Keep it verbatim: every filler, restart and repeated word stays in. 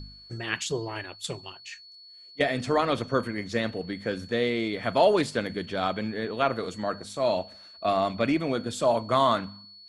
match the lineup so much. Yeah, and Toronto's a perfect example because they have always done a good job, and a lot of it was Marc Gasol. Um, but even with Gasol gone,